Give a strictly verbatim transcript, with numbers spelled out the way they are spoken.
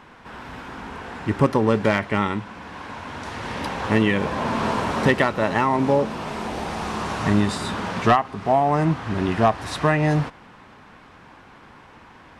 you put the lid back on, and you take out that Allen bolt, and you just drop the ball in, and then you drop the spring in,